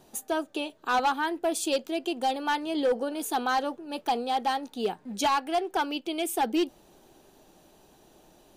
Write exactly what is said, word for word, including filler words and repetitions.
श्रीवास्तव के आह्वान पर क्षेत्र के गणमान्य लोगों ने समारोह में कन्यादान किया। जागरण कमेटी ने सभी